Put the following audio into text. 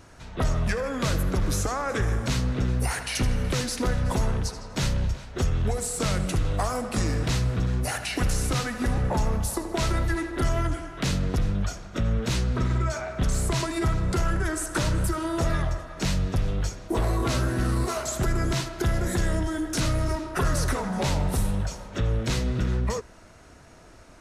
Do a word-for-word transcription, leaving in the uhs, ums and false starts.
Your life double-sided. Watch your face like cards. What side do I get? Watch which side are you on? So what have you done? Some of your dirt has come to light. Where are you? Spinning up that hill until the brakes come off.